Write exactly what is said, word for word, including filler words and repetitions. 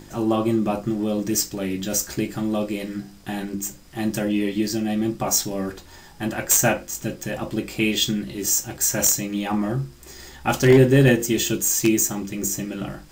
a login button will display. Just click on login and enter your username and password and accept that the application is accessing Yammer. After you did it, you should see something similar.